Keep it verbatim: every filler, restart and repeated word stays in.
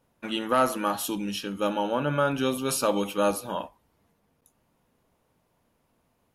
سنگین وزن محسوب میشه و مامان من جزو سبک وزنها.